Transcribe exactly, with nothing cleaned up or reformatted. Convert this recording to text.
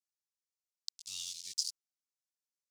Um, it's